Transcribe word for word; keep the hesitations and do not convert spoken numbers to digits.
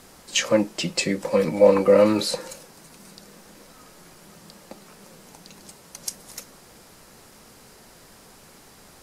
twenty-two point one grams.